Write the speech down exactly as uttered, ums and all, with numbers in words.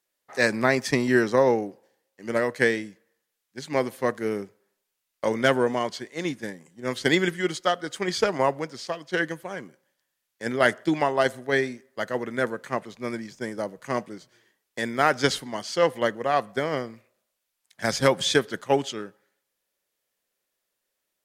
at nineteen years old and be like, okay, this motherfucker will never amount to anything. You know what I'm saying? Even if you would have stopped at twenty-seven, I went to solitary confinement and like threw my life away, like I would have never accomplished none of these things I've accomplished. And not just for myself, like what I've done has helped shift the culture